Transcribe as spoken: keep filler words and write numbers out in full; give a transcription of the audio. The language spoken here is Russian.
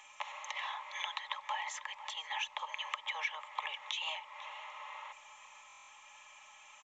Ну ты тупая скотина, что-нибудь уже включи.